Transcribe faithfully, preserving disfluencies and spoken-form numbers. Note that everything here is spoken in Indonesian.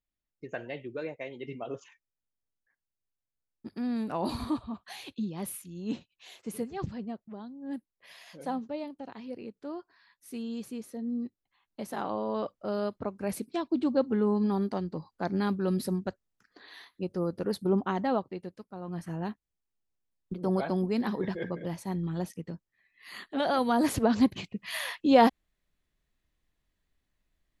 seasonnya juga ya kayaknya jadi males. Mm, oh, iya sih. Seasonnya banyak banget. Sampai yang terakhir itu si season S A O eh, progresifnya aku juga belum nonton tuh karena belum sempet gitu. Terus belum ada waktu itu tuh kalau nggak salah. Bukan. Ditunggu-tungguin ah udah kebablasan, males gitu. Heeh, males banget gitu. Iya,